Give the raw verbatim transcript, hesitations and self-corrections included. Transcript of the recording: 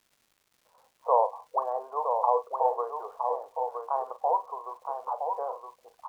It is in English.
So when I look out over your skin, I am also looking at them